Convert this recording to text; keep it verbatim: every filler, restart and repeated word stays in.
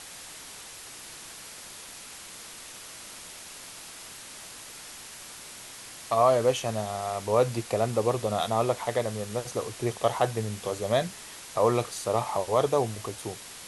اه يا باشا، انا بودي الكلام ده برضه. انا انا اقول لك حاجه، انا من الناس لو قلت لي اختار حد من بتوع زمان، اقول لك الصراحه ورده وام كلثوم.